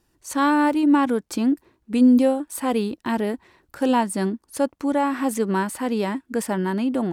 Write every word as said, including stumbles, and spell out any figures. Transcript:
साआरि मारुथिं विन्ध्य सारि आरो खोलाजों सतपुड़ा हाजोमा सारिया गोसारनानै दङ।